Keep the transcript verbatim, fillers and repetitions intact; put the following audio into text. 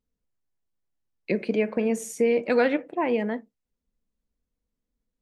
Eu queria conhecer eu gosto de praia, né.